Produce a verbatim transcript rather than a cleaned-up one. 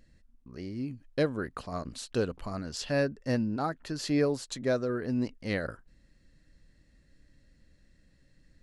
Every clown stood upon his head and knocked his heels together in the air.